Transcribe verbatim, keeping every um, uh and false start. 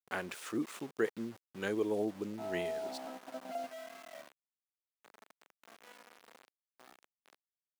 and fruitful Britain noble Alban rears.